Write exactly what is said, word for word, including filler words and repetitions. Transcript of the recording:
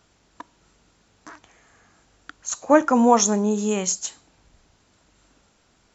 сколько можно не есть